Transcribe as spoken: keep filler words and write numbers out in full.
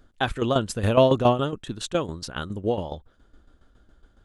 After lunch they had all gone out to the stones and the wall.